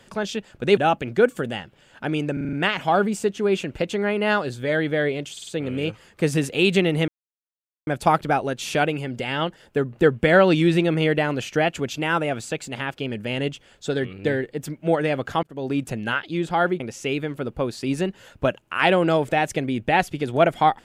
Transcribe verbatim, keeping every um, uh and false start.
clenched it, but they've up and good for them. I mean, the Matt Harvey situation pitching right now is very, very interesting oh, to me because yeah. his agent and him have talked about let's shutting him down. They're they're barely using him here down the stretch, which now they have a six and a half game advantage. So they're mm-hmm. they're it's more they have a comfortable lead to not use Harvey and to save him for the postseason. But I don't know if that's going to be best because what if Har-